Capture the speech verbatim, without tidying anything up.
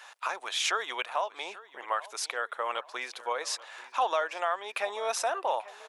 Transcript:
I was sure you would help me, remarked the Scarecrow in a pleased voice. How large an army can you assemble?